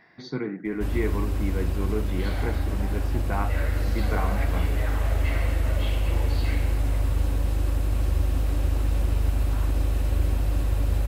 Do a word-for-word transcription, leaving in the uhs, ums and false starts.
Professore di biologia evolutiva e zoologia presso l'Università di Braunschweig.